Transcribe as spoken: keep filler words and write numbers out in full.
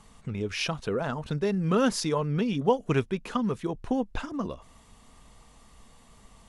only have shut her out, and then mercy on me, what would have become of your poor Pamela?